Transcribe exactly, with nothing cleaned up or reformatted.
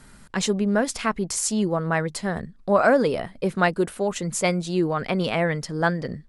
I shall be most happy to see you on my return, or earlier, if my good fortune sends you on any errand to London.